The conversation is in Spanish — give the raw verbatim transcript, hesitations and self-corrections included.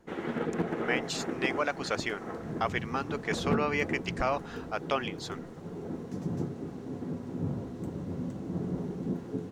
Mensch negó la acusación, afirmando que solo había criticado a Tomlinson.